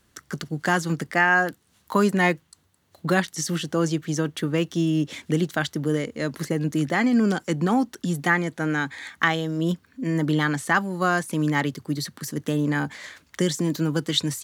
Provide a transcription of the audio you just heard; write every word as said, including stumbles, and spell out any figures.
като го казвам така, кой знае кога ще слуша този епизод човек и дали това ще бъде последното издание, но на едно от изданията на ай ем и на Биляна Савова, семинарите, които са посветени на търсенето на вътрешна